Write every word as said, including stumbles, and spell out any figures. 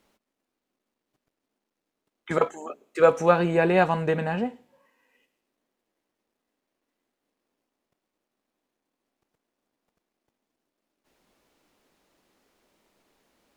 Tu vas pouvoir, tu vas pouvoir y aller avant de déménager?